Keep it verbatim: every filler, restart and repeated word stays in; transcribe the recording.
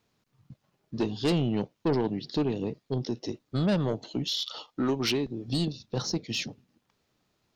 Des réunions aujourd'hui tolérées ont été, même en Prusse, l'objet de vives persécutions.